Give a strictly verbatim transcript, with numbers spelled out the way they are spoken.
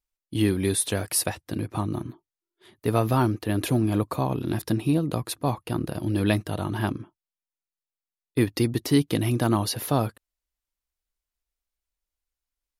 Julius strök svetten ur pannan. Det var varmt i den trånga lokalen efter en hel dags bakande och nu längtade han hem. Ute i butiken hängde han av sig för